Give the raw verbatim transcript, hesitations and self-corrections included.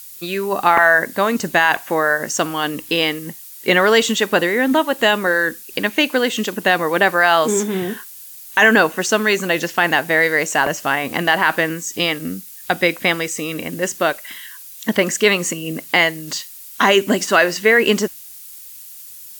you are going to bat for someone in in a relationship, whether you're in love with them or in a fake relationship with them or whatever else. Mm-hmm. I don't know. For some reason, I just find that very, very satisfying. And that happens in a big family scene in this book, a Thanksgiving scene. And I like, so I was very into